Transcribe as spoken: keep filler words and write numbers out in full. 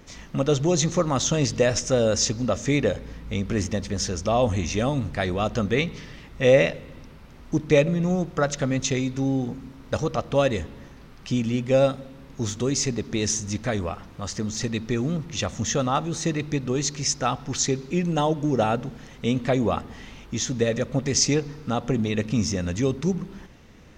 Uma das boas informações desta segunda-feira em Presidente Venceslau, região, Kaiowá também, é o término praticamente aí do, da rotatória que liga os dois C D Ps de Kaiowá. Nós temos o C D P um, que já funcionava, e o C D P dois, que está por ser inaugurado em Kaiowá. Isso deve acontecer na primeira quinzena de outubro.